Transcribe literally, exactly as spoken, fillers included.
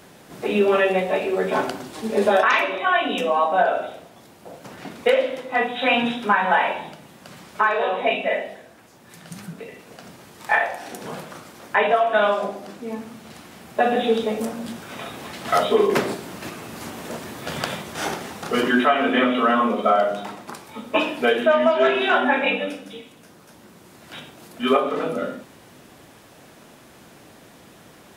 Do you want to admit that you were drunk? Is that I'm telling you all both. This has changed my life. I will take this. I, I don't know. Yeah. That's a true statement. Absolutely. But you're trying to dance around the fact that you so, but what do you know? Okay, just... You left them in there.